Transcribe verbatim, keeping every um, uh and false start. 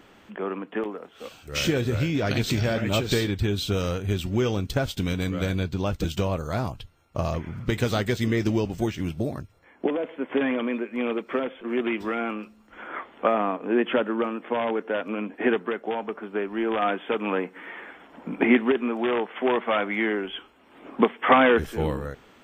go to Matilda. So right, she, right. he, I Thank guess he hadn't righteous. updated his uh, his will and testament, and then right. left his daughter out uh, because I guess he made the will before she was born. Well, that's the thing. I mean, the, you know, the press really ran. Uh, they tried to run far with that and then hit a brick wall because they realized suddenly he had written the will four or five years prior before, to right.